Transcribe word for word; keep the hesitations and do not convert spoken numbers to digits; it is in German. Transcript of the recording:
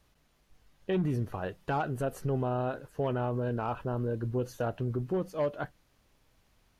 In diesem Fall Datensatz, Nummer, Vorname, Nachname, Geburtsdatum, Geburtsort,